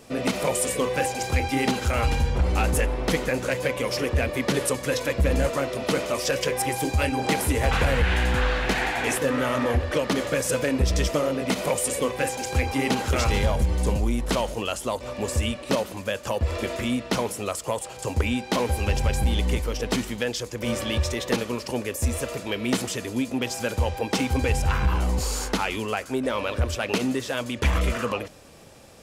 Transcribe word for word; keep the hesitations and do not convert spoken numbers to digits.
Die Faust ist Nordwest, sprengt jeden Kran. A Z, fickt dein Dreck weg, yo, schlägt ein wie Blitz und flasht weg, wenn er rhymt und rippt. Auf Chefchecks gehst du ein und gibst die Headbang. Ist der Name und glaub mir besser, wenn ich dich warne. Die Faust ist Nordwest, sprengt jeden Kran. Ich steh auf zum Weed rauchen, lass laut Musik laufen, wer taub mit Pete Townsend, lass Crowds zum Beat bouncen. Wenn ich mein Stile kick, für euch natürlich wie wenn ich auf der Wiese lieg. Steh ständig und Strom gibt's, siehst du, fick mir miesen shit. Die Weekend Bitches werden Kopf vom tiefen Biss. Ah, how you like me now? Mein Ramm schlagen in dich an wie Packe.